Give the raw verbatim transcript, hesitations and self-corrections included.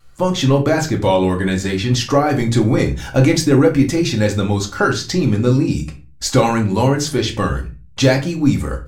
functional basketball organization striving to win against their reputation as the most cursed team in the league. Starring Lawrence Fishburne, Jackie Weaver,